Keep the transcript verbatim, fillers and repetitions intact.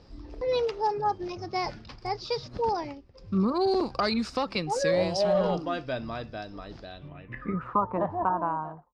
I didn't even come up, nigga. That that's just four. Move! Are you fucking serious? Oh, right now? my bad, my bad, my bad, my bad. You fucking fat ass.